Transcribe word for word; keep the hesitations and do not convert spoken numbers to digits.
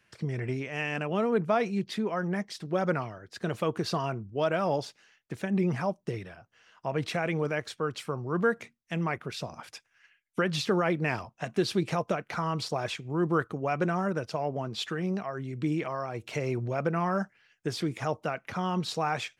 community, and I want to invite you to our next webinar. It's going to focus on what else? Defending health data. I'll be chatting with experts from Rubrik and Microsoft. Register right now at thisweekhealth.com slash Rubrik webinar. That's all one string, R U B R I K webinar. thisweekhealth.com slash